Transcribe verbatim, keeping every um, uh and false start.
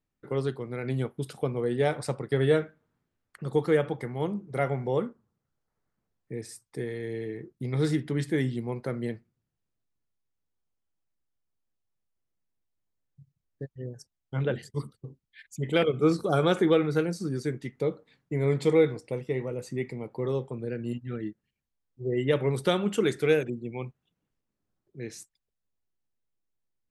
recuerdos de cuando era niño, justo cuando veía, o sea, porque veía, me acuerdo que veía Pokémon, Dragon Ball, este, y no sé si tuviste Digimon también. Eh, Ándale, justo. Sí, claro. Entonces, además, igual me salen esos videos en TikTok y me da un chorro de nostalgia, igual así de que me acuerdo cuando era niño y veía, porque me gustaba mucho la historia de Digimon. Este,